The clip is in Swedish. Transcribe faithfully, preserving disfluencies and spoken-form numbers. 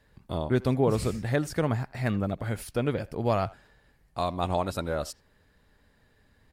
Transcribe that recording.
Ja. Du vet, de går och så helst ska de ha händerna på höften, du vet, och bara... Ja, man har nästan deras